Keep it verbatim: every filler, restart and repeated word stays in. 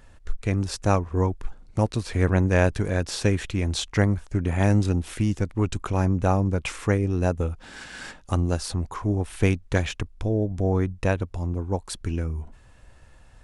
came the stout rope, knotted here and there to add safety and strength to the hands and feet that were to climb down that frail ladder, unless some cruel fate dashed the poor boy dead upon the rocks below.